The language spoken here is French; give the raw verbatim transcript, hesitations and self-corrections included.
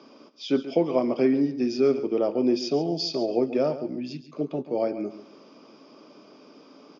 Ce programme réunit des œuvres de la Renaissance en regard aux musiques contemporaines.